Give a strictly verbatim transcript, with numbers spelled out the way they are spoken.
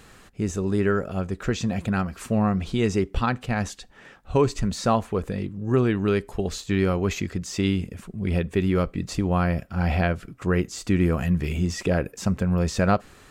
He is the leader of the Christian Economic Forum. He is a podcast host himself with a really, really cool studio. I wish you could see. If we had video up, you'd see why I have great studio envy. He's got something really set up.